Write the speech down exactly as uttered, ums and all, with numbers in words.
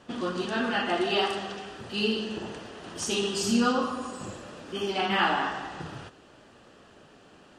Continuar una tarea que se inició desde la nada.